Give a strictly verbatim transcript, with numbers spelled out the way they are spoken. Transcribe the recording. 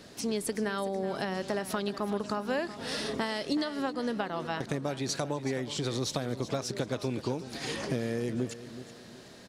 sygnału telefonii komórkowych i nowe wagony barowe. Jak najbardziej schabowy jajecznica zostają jako klasyka gatunku.